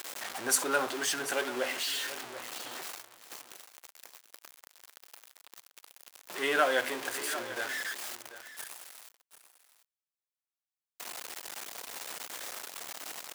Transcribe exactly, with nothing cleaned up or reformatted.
الناس كلها ما تقولش ان انت راجل وحش. ايه رأيك انت في الفيلم ده؟